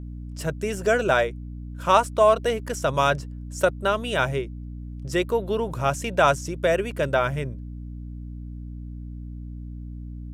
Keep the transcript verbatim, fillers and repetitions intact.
छत्तीसगढ़ लाइ ख़ासि तौर ते हिक समाज सतनामी आहे, जेको गुरु घासीदास जी पैरवी कंदा आहिनि।